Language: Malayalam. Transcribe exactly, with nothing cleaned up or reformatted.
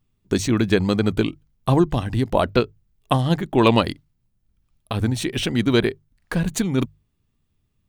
മുത്തശ്ശിയുടെ ജന്മദിനത്തിൽ അവൾ പാടിയ പാട്ട് ആകെ കുളമായി. അതിനുശേഷം ഇതുവരെ കരച്ചിൽ നിർ